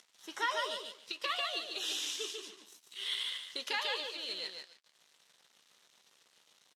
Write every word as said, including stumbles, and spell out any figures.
Fica aí, fica aí. Fica aí, filha.